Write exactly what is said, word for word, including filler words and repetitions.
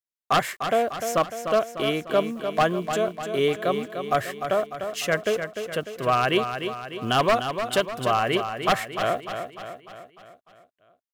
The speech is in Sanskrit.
अष्ट सप्त एकं पञ्च एकम् अष्ट षट् चत्वारि नव चत्वारि अष्ट